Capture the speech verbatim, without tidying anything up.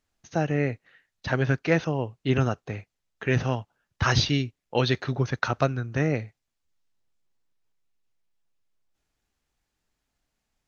살에 잠에서 깨서 일어났대. 그래서 다시 어제 그곳에 가봤는데